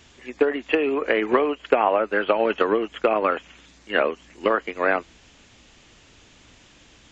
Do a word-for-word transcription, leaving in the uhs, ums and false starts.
He's thirty-two, a Rhodes Scholar. There's always a Rhodes Scholar, you know, lurking around